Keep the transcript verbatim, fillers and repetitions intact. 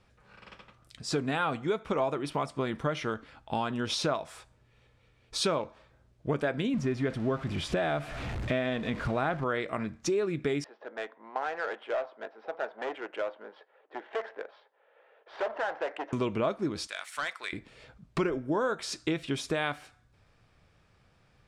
So now you have put all that responsibility and pressure on yourself. So what that means is you have to work with your staff and, and collaborate on a daily basis to make minor adjustments and sometimes major adjustments to fix this. Sometimes that gets a little bit ugly with staff, frankly, but it works if your staff